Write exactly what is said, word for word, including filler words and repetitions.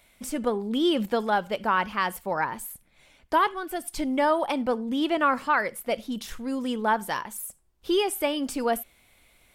to believe the love that God has for us. God wants us to know and believe in our hearts that he truly loves us. He is saying to us,